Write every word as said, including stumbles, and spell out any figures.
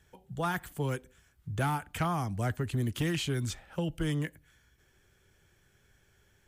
blackfoot dot com. Blackfoot Communications, helping